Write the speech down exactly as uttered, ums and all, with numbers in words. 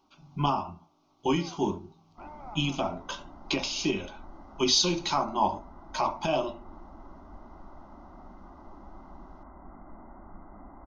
Mam, oedd hwn, ifanc, gellir, oesoedd canol, capel.